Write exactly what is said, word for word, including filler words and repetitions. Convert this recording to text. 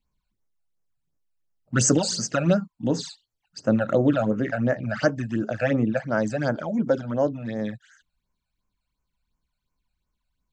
بس بص استنى بص استنى الاول اوريك، ن- نحدد الاغاني اللي احنا عايزينها الاول بدل ما نقعد ن...